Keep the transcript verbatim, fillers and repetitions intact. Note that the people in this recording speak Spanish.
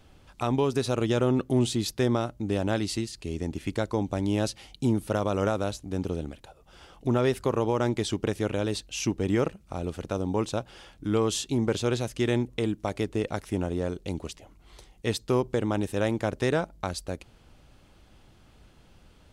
Ambos desarrollaron un sistema de análisis que identifica compañías infravaloradas dentro del mercado. Una vez corroboran que su precio real es superior al ofertado en bolsa, los inversores adquieren el paquete accionarial en cuestión. Esto permanecerá en cartera hasta que